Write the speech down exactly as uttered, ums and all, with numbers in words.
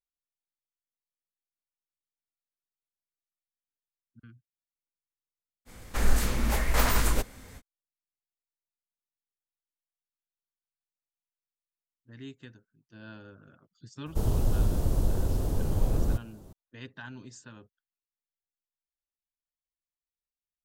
إمم. ده ليه كده؟ أنت خسرت والّا اللي هو مثلًا بعدت عنه، إيه السبب؟